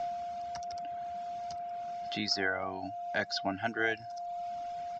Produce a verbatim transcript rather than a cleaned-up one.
G zero X one hundred